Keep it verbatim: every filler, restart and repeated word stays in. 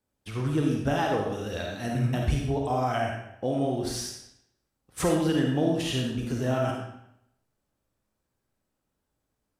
it's really bad over there, and, mm-hmm. and people are almost frozen in motion because they are